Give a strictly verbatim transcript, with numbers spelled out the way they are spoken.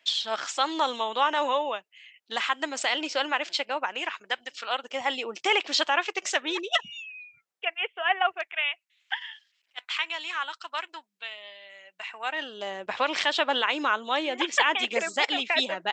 شخصنا الموضوع أنا وهو، لحد ما سألني سؤال ما عرفتش أجاوب عليه، راح مدبدب في الأرض كده قال لي: "قُلت لِك مش هتعرفي تكسبيني." كان إيه السؤال لو فاكراه؟ كانت حاجة ليها علاقة برضه ب بحوار ال بحوار الخشبة اللي عايمة على المَيّة دي، بس قعد يجزّق لي فيها بقى.